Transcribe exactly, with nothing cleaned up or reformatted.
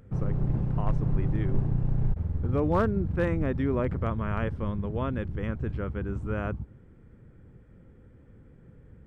as I can possibly do. The one thing I do like about my iPhone, the one advantage of it is that